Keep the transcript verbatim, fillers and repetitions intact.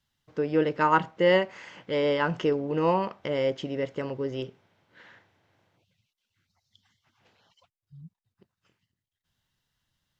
io le carte, e anche uno, e ci divertiamo così.